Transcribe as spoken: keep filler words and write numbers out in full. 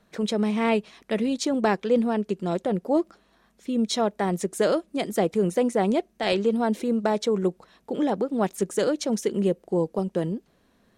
không trăm hai mươi hai, đoạt huy chương bạc Liên hoan kịch nói toàn quốc. Phim Cho tàn rực rỡ nhận giải thưởng danh giá nhất tại Liên hoan phim Ba Châu Lục cũng là bước ngoặt rực rỡ trong sự nghiệp của Quang Tuấn.